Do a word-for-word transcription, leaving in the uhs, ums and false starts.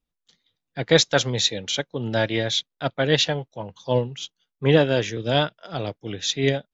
Aquestes missions secundàries apareixen quan Holmes mira d'ajudar a la policia